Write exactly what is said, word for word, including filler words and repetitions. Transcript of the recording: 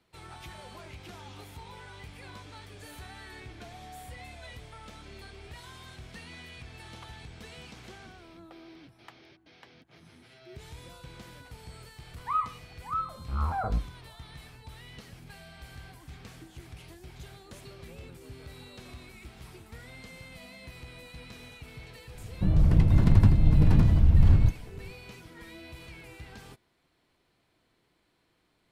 I can't wake up before I come undone. Save me from the nothing I've become. Now that I know what I'm without, you can just leave me.